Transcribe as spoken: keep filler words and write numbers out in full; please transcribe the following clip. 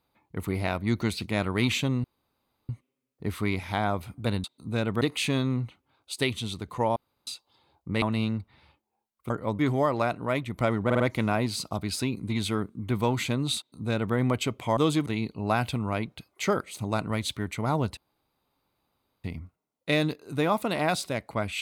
if we have Eucharistic adoration, if we have benediction, Stations of the Cross, mounting. For all of you who are Latin, right, you probably recognize, obviously, these are devotions that are very much a part of those of the Latin Rite Church, the Latin Rite spirituality. And they often ask that question,